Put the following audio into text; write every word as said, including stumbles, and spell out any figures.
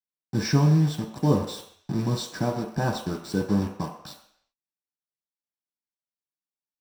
"The Shawnees are close. We must travel faster," said Running Fox.